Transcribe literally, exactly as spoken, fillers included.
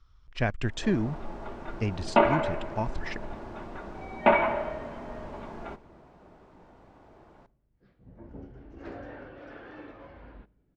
Chapter two, A Disputed Authorship.